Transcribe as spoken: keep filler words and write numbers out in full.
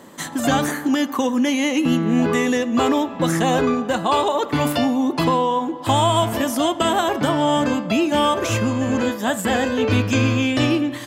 زخم کهنه این دل منو با خنده هات رفو کن. حافظ و بردار و بیار شور غزل بگیریم.